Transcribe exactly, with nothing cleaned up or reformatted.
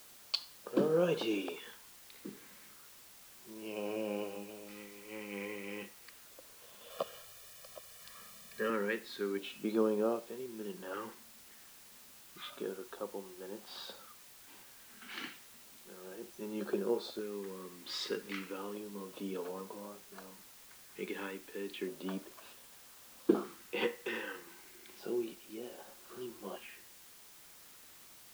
Alrighty. Alright, so it should be going off any minute now. Just give it a couple minutes. Alright, and you can also um, set the volume of the alarm clock, you know, make it high pitch or deep. So yeah, pretty much.